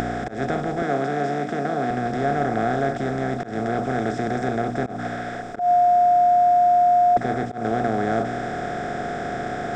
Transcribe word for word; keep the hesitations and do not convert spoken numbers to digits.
Yo tampoco, digamos, así de que no, en un día normal aquí en mi habitación voy a poner los Tigres del Norte, no. Que cuando, bueno, voy a